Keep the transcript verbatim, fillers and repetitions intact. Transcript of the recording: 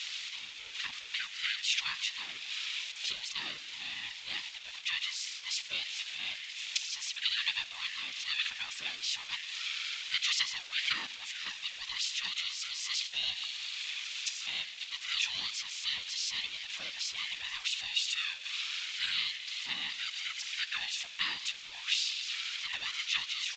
campaign structure. Just like, yeah, the judges, the spirits, just because I remember one night, I don't know very sure, but the justice that we have with happening with us judges is just the usually it's a fact to say in the previous animal house first too. And it goes from bad to worse. And about the judges